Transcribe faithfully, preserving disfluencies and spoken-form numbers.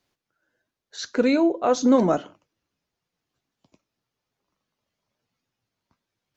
Skriuw as nûmer.